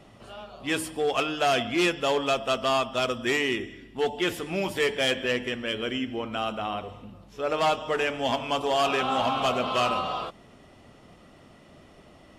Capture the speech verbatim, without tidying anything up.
जिसको अल्लाह ये दौलत अदा कर दे वो किस मुंह से कहते हैं कि मैं गरीब व नादार हूं। सलवात पढ़े मोहम्मद वाले मोहम्मद पर।